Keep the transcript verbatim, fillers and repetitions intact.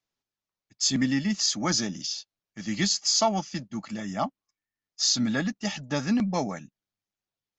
d timlilit s wazal-is, deg-s tessaweḍ tiddukla-a, tessemlal-d iḥeddaden n wawal.